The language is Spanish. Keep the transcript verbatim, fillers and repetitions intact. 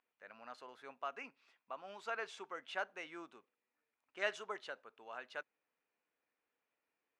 tenemos una solución para ti. Vamos a usar el super chat de YouTube. ¿Qué es el super chat? Pues tú vas al chat